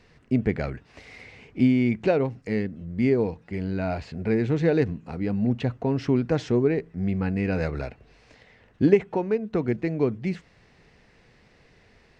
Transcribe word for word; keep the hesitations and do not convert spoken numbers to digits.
impecable. Y claro, eh, vio que en las redes sociales había muchas consultas sobre mi manera de hablar. Les comento que tengo dis